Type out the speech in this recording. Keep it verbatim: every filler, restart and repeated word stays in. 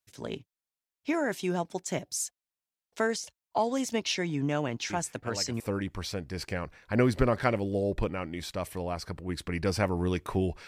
safely. Here are a few helpful tips. First, always make sure you know and trust the person. Like a thirty percent discount. I know he's been on kind of a lull putting out new stuff for the last couple of weeks, but he does have a really cool